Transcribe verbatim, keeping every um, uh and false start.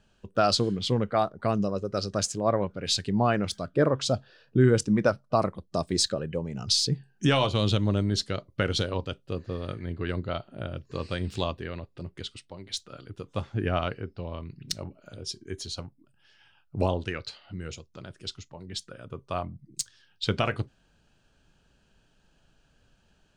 Tämä sun, sun kantava, tätä sä taisit silloin arvoperissäkin mainostaa. Kerroksä lyhyesti, mitä tarkoittaa fiskaalidominanssi? Joo, se on semmoinen niska-perse-ote, tuota, niin kuin, jonka tuota, inflaatio on ottanut keskuspankista. Eli, tuota, ja tuo, itse asiassa valtiot myös ottaneet keskuspankista. Ja, tuota, se tarkoittaa